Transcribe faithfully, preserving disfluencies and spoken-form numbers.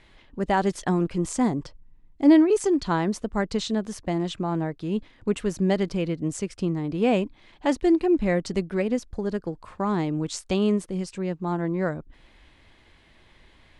without its own consent. And in recent times, the partition of the Spanish monarchy, which was meditated in sixteen ninety-eight, has been compared to the greatest political crime which stains the history of modern Europe.